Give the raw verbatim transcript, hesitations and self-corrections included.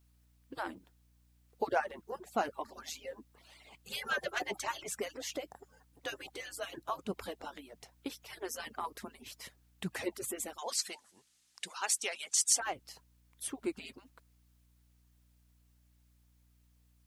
Nein. Oder einen Unfall arrangieren. Jemandem einen Teil des Geldes stecken, damit er sein Auto präpariert. Ich kenne sein Auto nicht. Du könntest es herausfinden. Du hast ja jetzt Zeit. Zugegeben.